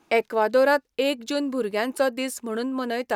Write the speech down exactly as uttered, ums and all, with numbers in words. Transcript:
यॅक्वादोरांत एक जून भुरग्यांचो दीस म्हणून मनयतात.